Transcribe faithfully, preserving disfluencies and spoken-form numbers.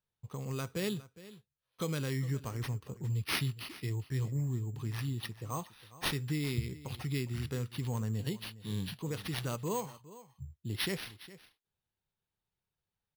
Donc on l'appelle, comme elle a eu lieu par exemple au Mexique et au Pérou et au Brésil, et cetera. C'est des Portugais et des Espagnols qui vont en Amérique, mmh. qui convertissent d'abord les chefs.